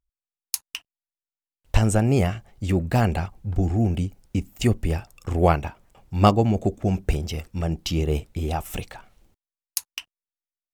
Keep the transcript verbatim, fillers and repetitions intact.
Tanzania, Uganda, Burundi, Ethiopia, Rwanda. Mago moko kuom pinje mantiere e Afrika.